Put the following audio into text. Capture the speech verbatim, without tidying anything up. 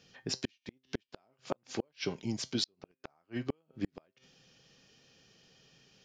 Es besteht Bedarf an Forschung, insbesondere darüber, wie Wald